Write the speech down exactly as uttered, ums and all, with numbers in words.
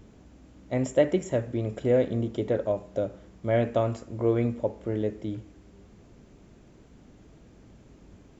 and statistics have been clear indicator of the marathon's growing popularity